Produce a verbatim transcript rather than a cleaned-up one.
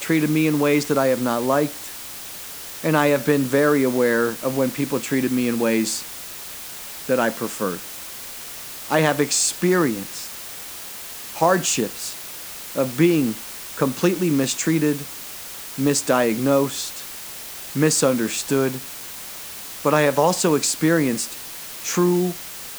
treated me in ways that I have not liked. And I have been very aware of when people treated me in ways that I preferred. I have experienced hardships of being completely mistreated, misdiagnosed, misunderstood. But I have also experienced true